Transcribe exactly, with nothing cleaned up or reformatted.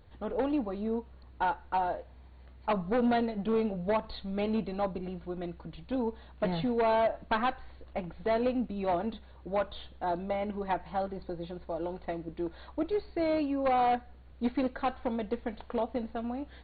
Not only were you uh, uh, a woman doing what many did not believe women could do, but yeah. you were perhaps excelling beyond what uh, men who have held these positions for a long time would do. Would you say you are, you feel cut from a different cloth in some way?